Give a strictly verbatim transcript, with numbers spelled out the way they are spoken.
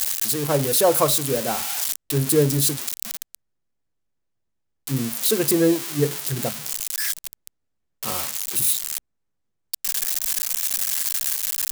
这一块也是要靠视觉的，就是计算机视觉。嗯，这个竞争也真的啊。